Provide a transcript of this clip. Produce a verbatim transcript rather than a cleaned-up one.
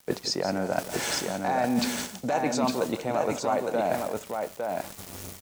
But you see, I know that. But you see, I know and that. that example that you came up with right there.